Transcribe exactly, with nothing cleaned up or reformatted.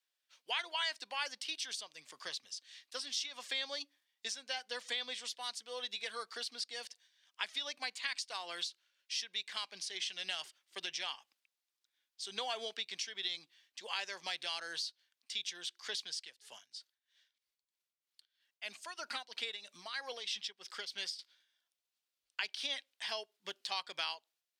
Why do I have to buy the teacher something for Christmas? Doesn't she have a family? Isn't that their family's responsibility to get her a Christmas gift? I feel like my tax dollars should be compensation enough for the job. So no, I won't be contributing to either of my daughter's teachers' Christmas gift funds. And further complicating my relationship with Christmas, I can't help but talk about